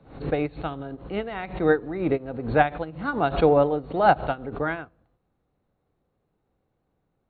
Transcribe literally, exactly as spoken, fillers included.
based on an inaccurate reading of exactly how much oil is left underground.